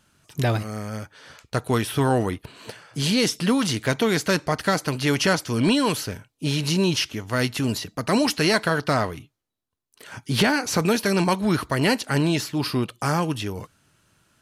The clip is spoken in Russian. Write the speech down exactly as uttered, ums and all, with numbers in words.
Давай. Э, такой суровый. Есть люди, которые ставят подкастом, где участвую, минусы и единички в iTunes, потому что я картавый. Я, с одной стороны, могу их понять, они слушают аудио.